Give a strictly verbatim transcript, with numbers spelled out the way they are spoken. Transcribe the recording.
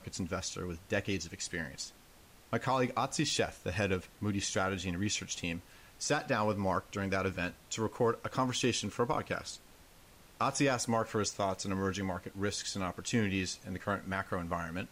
markets investor with decades of experience. My colleague Atzi Sheth, the head of Moody's strategy and research team, sat down with Mark during that event to record a conversation for a podcast. Atzi asked Mark for his thoughts on emerging market risks and opportunities in the current macro environment,